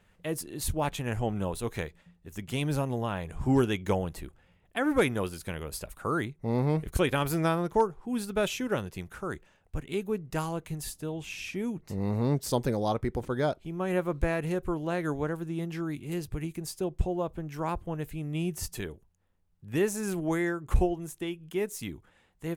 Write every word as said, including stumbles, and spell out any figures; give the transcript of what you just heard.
It's, it's watching at home knows, okay, if the game is on the line, who are they going to? Everybody knows it's going to go to Steph Curry. Mm-hmm. If Klay Thompson's not on the court, who's the best shooter on the team? Curry. But Iguodala can still shoot. Mm-hmm. Something a lot of people forget. He might have a bad hip or leg or whatever the injury is, but he can still pull up and drop one if he needs to. This is where Golden State gets you. They have